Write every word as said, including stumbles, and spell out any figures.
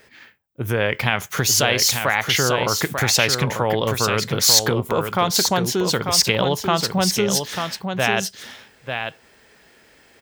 the kind of precise fracture or precise control over the scope of consequences or the scale of consequences that that